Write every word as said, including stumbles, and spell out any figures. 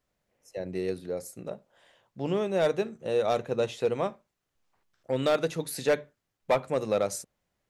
Müzisyen diye yazılıyor aslında. Bunu önerdim e, arkadaşlarıma. Onlar da çok sıcak bakmadılar aslında.